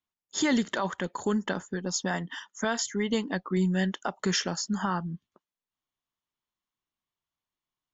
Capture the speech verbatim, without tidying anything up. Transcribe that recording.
Hier liegt auch der Grund dafür, dass wir ein First Reading Agreement abgeschlossen haben.